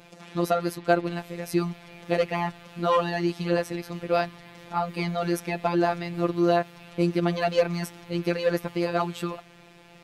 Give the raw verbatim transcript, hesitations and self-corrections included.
No salve su cargo en la Federación. Gareca no volverá a dirigir a la selección peruana, aunque no les quepa la menor duda en que mañana viernes, en que arriba el estratega gaucho